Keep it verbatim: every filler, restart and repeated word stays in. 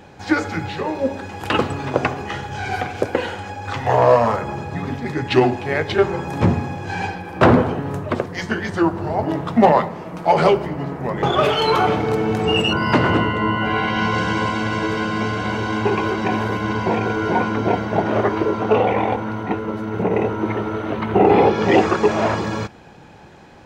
Just a joke. Come on, you can take a joke, can't you? Is there, is there a problem? Come on, I'll help you with running.